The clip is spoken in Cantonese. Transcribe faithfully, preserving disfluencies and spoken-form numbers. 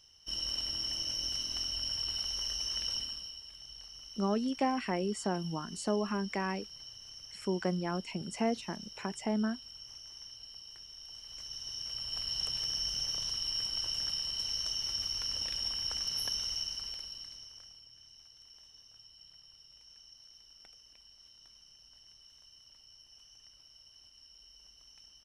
我依家喺上環蘇坑街，附近有停車場泊車嗎？